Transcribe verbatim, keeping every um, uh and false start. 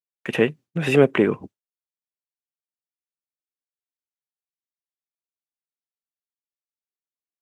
¿Cachai? No sé si me explico.